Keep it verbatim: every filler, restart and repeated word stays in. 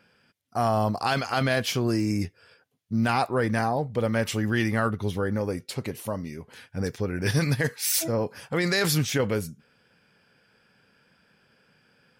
Um, I'm I'm actually not right now, but I'm actually reading articles where I know they took it from you and they put it in there. So, I mean, they have some showbiz.